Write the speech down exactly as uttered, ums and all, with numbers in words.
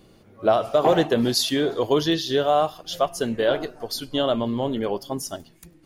La parole est à Monsieur Roger Gérard Schwartzenberg, pour soutenir l'amendement numéro trente-cinq.